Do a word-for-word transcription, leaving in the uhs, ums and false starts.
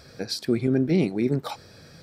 this to a human being. We even call